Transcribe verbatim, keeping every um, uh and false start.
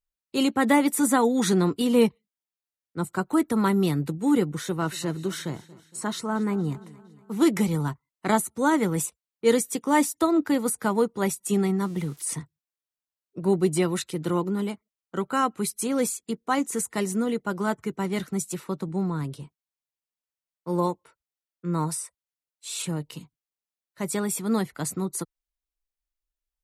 Или подавится за ужином, или... Но в какой-то момент буря, бушевавшая в душе, сошла на нет, выгорела, расплавилась и растеклась тонкой восковой пластиной на блюдце. Губы девушки дрогнули, рука опустилась, и пальцы скользнули по гладкой поверхности фотобумаги. Лоб, нос, щеки. Хотелось вновь коснуться